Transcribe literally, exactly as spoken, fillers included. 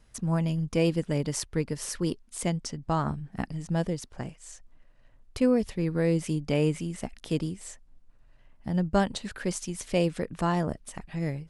This morning, David laid a sprig of sweet, scented balm at his mother's place, two or three rosy daisies at Kitty's, and a bunch of Christy's favorite violets at hers.